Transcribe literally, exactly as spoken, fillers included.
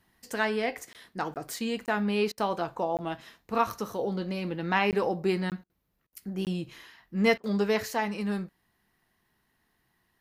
traject. Nou, wat zie ik daar meestal? Daar komen prachtige ondernemende meiden op binnen die net onderweg zijn in hun